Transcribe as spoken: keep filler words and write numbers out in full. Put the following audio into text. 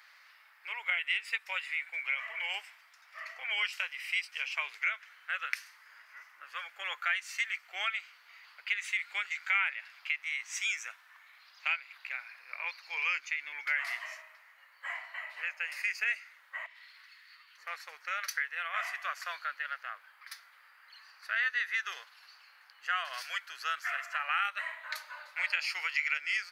No lugar dele você pode vir com grampo novo. Como hoje está difícil de achar os grampos, né, Dani? Uhum. Nós vamos colocar aí silicone, aquele silicone de calha, que é de cinza, sabe? Que é autocolante aí no lugar deles. Beleza? Tá difícil aí? Só soltando, perdendo. Olha a situação que a antena tava. Isso aí é devido já ó, há muitos anos está instalada, muita chuva de granizo.